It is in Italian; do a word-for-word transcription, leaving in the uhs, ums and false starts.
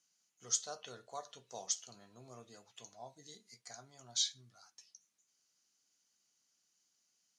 Lo Stato è al quarto posto nel numero di automobili e camion assemblati.